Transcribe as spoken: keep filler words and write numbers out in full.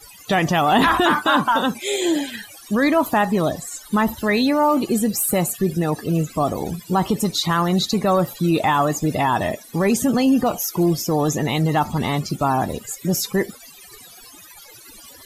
Don't tell her. Rude or fabulous? My three-year-old is obsessed with milk in his bottle, like it's a challenge to go a few hours without it. Recently, he got school sores and ended up on antibiotics. The script